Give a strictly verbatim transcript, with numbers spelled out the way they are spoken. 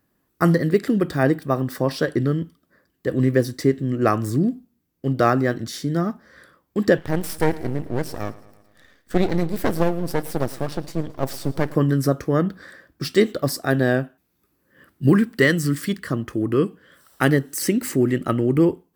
An der Entwicklung beteiligt waren ForscherInnen der Universitäten Lanzhou und Dalian in China und der Penn State in den U S A. Für die Energieversorgung setzte das Forscherteam auf Superkondensatoren, bestehend aus einer Molybdänsulfid-Kathode, einer Zinkfolien-Anode